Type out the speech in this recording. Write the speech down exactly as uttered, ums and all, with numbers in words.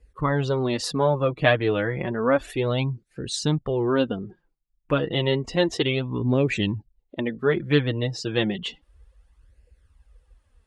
requires only a small vocabulary and a rough feeling for simple rhythm, but an intensity of emotion and a great vividness of image.